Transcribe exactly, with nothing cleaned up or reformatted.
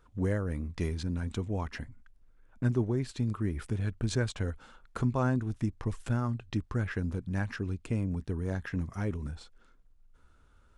wearing days and nights of watching, and the wasting grief that had possessed her, combined with the profound depression that naturally came with the reaction of idleness,